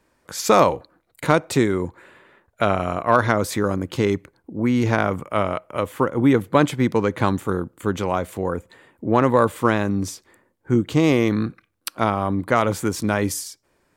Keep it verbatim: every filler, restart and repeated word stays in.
So, cut to uh, our house here on the Cape. We have uh, a fr- we have a bunch of people that come for, for July fourth. One of our friends who came um, got us this nice